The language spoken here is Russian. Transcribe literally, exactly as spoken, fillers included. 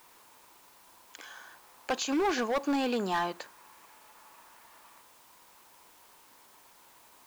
Почему животные линяют?